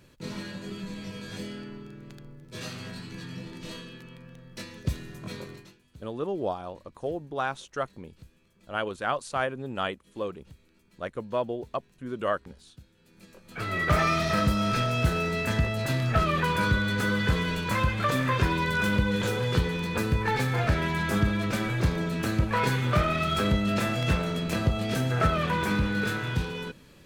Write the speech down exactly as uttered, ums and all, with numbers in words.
In a little while, a cold blast struck me, and I was outside in the night floating, like a bubble up through the darkness.